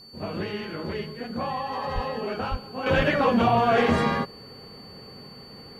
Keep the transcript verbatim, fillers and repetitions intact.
A leader we can call without political noise.